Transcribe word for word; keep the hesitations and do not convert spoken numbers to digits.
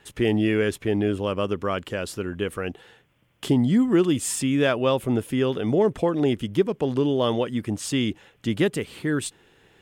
S P N U, S P N News will have other broadcasts that are different. Can you really see that well from the field? And more importantly, if you give up a little on what you can see, do you get to hear